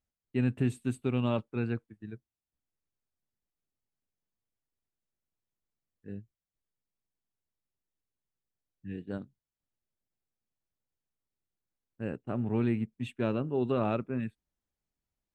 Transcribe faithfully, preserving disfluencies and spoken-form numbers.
Yine testosteronu arttıracak bir film. Evet, evet canım. Evet, tam role gitmiş bir adam da o da harbiden